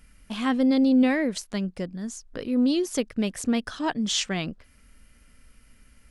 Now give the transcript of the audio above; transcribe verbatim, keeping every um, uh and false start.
I haven't any nerves, thank goodness, but your music makes my cotton shrink.